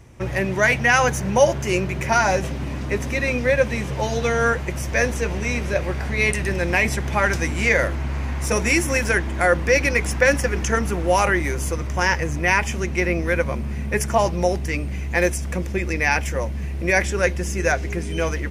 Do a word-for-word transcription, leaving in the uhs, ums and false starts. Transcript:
And right now it's molting because it's getting rid of these older, expensive leaves that were created in the nicer part of the year. So these leaves are, are big and expensive in terms of water use, so the plant is naturally getting rid of them. It's called molting, and it's completely natural. And you actually like to see that because you know that you're